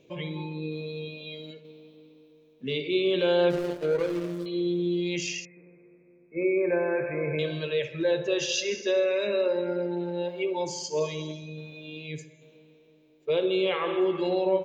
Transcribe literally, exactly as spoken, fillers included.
لإيلاف قريش إيلافهم رحلة الشتاء والصيف فليعبدوا رب